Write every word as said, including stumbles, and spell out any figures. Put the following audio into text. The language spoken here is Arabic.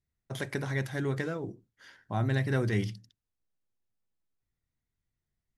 هات لك كده حاجات حلوة كده و... واعملها كده وادعيلي.